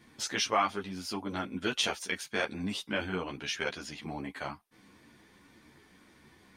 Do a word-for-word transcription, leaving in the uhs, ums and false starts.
Das Geschwafel dieses sogenannten Wirtschaftsexperten nicht mehr hören, beschwerte sich Monika.